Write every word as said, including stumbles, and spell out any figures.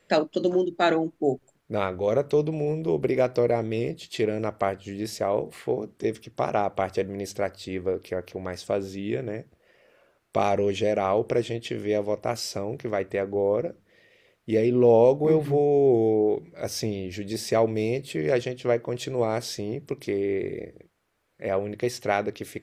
Tá, todo mundo parou um pouco. Não, agora todo mundo, obrigatoriamente, tirando a parte judicial, for, teve que parar. A parte administrativa, que é a que eu mais fazia, né? Parou geral para a gente ver a votação que vai ter agora. E aí logo eu Uhum. vou, assim, judicialmente a gente vai continuar assim, porque é a única estrada que fica